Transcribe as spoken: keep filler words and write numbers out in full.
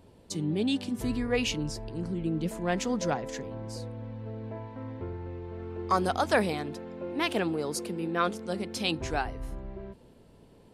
in many configurations, including differential drivetrains. On the other hand, mecanum wheels can be mounted like a tank drive.